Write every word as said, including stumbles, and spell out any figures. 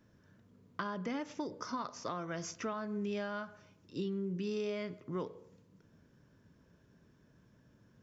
are there food courts or restaurants near Imbiah Road